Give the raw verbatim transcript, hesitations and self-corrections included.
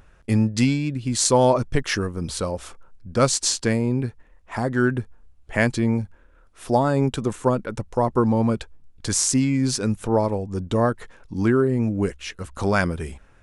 Indeed, he saw a picture of himself, dust-stained, haggard, panting, flying to the front at the proper moment to seize and throttle the dark, leering witch of calamity.